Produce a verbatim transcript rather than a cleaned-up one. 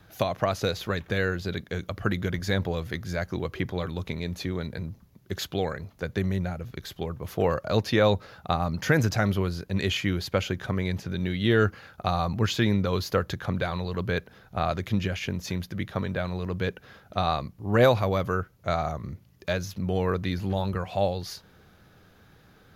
thought process right there is a, a pretty good example of exactly what people are looking into and, and exploring that they may not have explored before. L T L, um, transit times was an issue, especially coming into the new year. Um, we're seeing those start to come down a little bit. Uh, the congestion seems to be coming down a little bit. Um, rail, however, um, as more of these longer hauls